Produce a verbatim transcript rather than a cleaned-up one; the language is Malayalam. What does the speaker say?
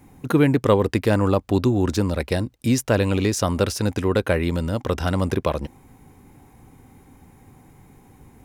ക്ക് വേണ്ടി പ്രവർത്തിക്കാനുള്ള പുതു ഊർജ്ജം നിറയ്ക്കാൻ ഈ സ്ഥലങ്ങളിലെ സന്ദർശനത്തിലൂടെ കഴിയുമെന്ന് പ്രധാനമന്ത്രി പറഞ്ഞു.